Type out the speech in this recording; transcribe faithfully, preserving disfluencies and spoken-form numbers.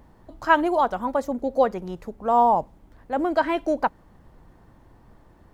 ทุกครั้งที่กูออกจากห้องประชุมกูโกรธอย่างนี้ทุกรอบแล้วมึงก็ให้กูกลับ